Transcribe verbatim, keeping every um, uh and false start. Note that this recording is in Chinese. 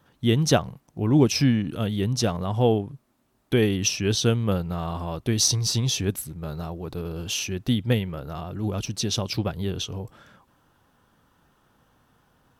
演讲，我如果去呃演讲，然后对学生们啊，对新兴学子们啊，我的学弟妹们啊，如果要去介绍出版业的时候，